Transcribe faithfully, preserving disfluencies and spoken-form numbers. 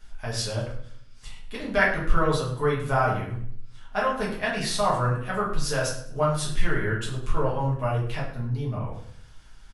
I said, getting back to pearls of great value, I don't think any sovereign ever possessed one superior to the pearl owned by Captain Nemo.